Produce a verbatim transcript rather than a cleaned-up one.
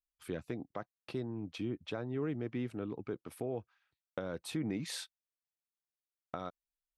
I think back in Ju- January, maybe even a little bit before, uh, to Nice. Uh,